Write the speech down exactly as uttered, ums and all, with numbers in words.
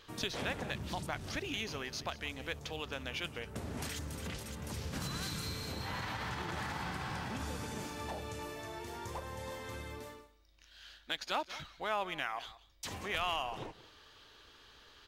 Seriously, they can knock back pretty easily despite being a bit taller than they should be. Next up, where are we now? We are